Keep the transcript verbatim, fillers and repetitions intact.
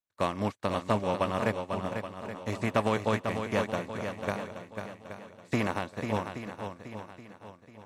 mustana savuavana reppuna. Ei siitä voi oikein kieltäytyäkään. Siinähän se on.